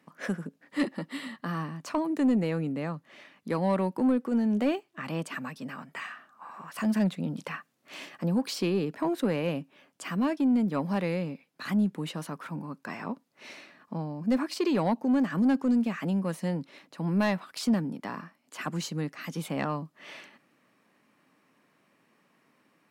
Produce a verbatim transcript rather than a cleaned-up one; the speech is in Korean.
아, 처음 듣는 내용인데요. 영어로 꿈을 꾸는데 아래 자막이 나온다. 어, 상상 중입니다. 아니 혹시 평소에 자막 있는 영화를 많이 보셔서 그런 걸까요? 어, 근데 확실히 영화 꿈은 아무나 꾸는 게 아닌 것은 정말 확신합니다. 자부심을 가지세요.